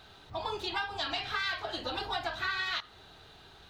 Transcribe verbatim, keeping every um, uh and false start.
เพราะมึงคิดว่ามึงอะไม่พลาดคนอื่นก็ไม่ควรจะพลาด